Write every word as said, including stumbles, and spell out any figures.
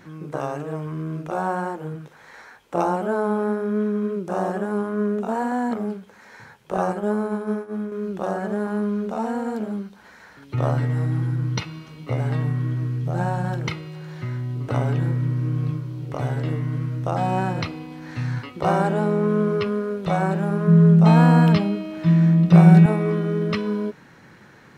Ba-dum, ba-dum, ba-dum, ba-dum, ba-dum, ba-dum, ba-dum, ba-dum, ba-dum, ba-dum, ba-dum, ba-dum, ba-dum, ba-dum, ba-dum, ba-dum, ba-dum, ba-dum.